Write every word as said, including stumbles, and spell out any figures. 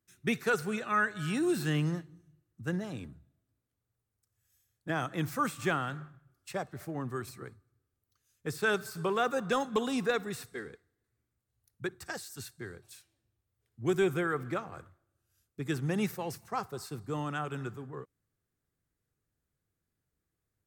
because we aren't using the name. Now, in First John chapter four and verse three, it says, beloved, don't believe every spirit, but test the spirits, whether they're of God, because many false prophets have gone out into the world.